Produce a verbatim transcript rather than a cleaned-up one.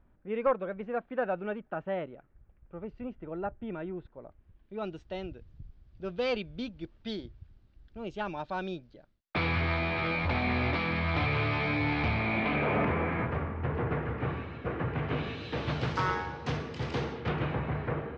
Vi ricordo che vi siete affidati ad una ditta seria, professionisti con la P maiuscola. You understand? The very big P. Noi siamo la famiglia.